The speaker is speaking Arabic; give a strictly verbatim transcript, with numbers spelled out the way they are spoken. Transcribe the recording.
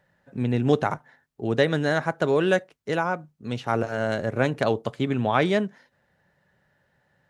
من المتعة. ودايما انا حتى بقول لك العب مش على الرانك او التقييم المعين،